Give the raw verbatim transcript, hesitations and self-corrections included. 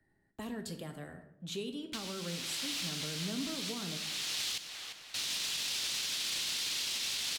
Better together. J D Power ranks Sleep Number number one.